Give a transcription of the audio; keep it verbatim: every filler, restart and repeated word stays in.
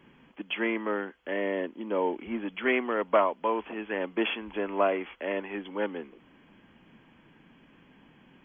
the dreamer, and, you know, he's a dreamer about both his ambitions in life and his women.